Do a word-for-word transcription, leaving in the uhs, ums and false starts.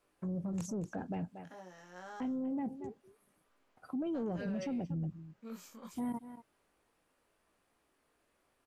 มีความสุขอะแบบแบบอันนั้นแบบเขาไม่รู้หรอกไม่ชอบแบบนั้นใช่